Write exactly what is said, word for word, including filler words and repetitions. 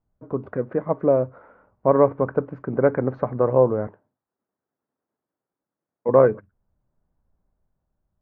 كنت كان في حفلة مرة في مكتبة اسكندرية، كان نفسي أحضرها له يعني. قريب.